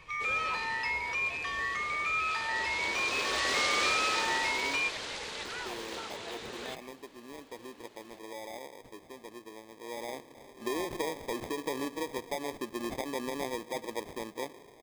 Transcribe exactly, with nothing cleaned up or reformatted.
Aproximadamente quinientos litros por metro cuadrado o seiscientos litros por metro cuadrado. De esos seiscientos litros estamos utilizando menos del cuatro por ciento